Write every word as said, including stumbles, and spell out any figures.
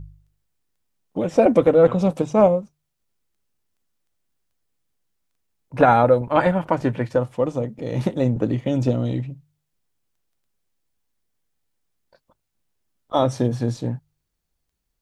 Puede ser, para cargar cosas pesadas. Claro, ah, es más fácil flexionar fuerza que la inteligencia, maybe. Ah, sí, sí, sí.